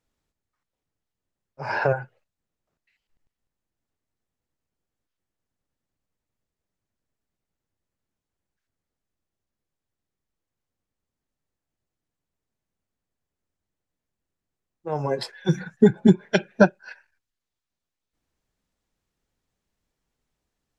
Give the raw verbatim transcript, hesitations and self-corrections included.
Ajá. No manches.